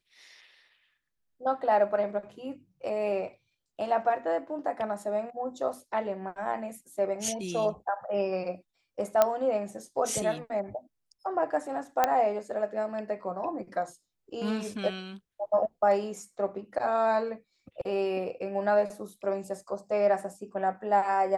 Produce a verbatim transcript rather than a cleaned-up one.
No, claro, por ejemplo, aquí eh, en la parte de Punta Cana se ven muchos alemanes, se ven muchos Sí, eh, estadounidenses, porque sí. realmente son vacaciones para ellos relativamente económicas. Y es Ujú. un país tropical, eh, en una de sus provincias costeras, así con la playa.